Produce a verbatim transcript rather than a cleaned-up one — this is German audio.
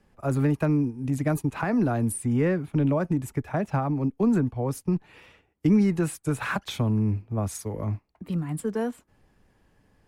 Also wenn ich dann diese ganzen Timelines sehe von den Leuten, die das geteilt haben und Unsinn posten, irgendwie das, das hat schon was so. Wie meinst du das?